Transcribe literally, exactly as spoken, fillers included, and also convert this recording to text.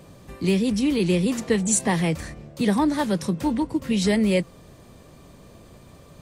Les ridules et les rides peuvent disparaître. Il rendra votre peau beaucoup plus jeune et